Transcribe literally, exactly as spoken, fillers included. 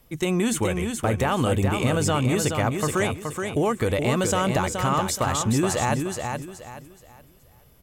Everything Newsworthy, Newsworthy by downloading, by downloading the Amazon, the Amazon Music, app, Music for app for free, or go to or amazon dot com slash news ad.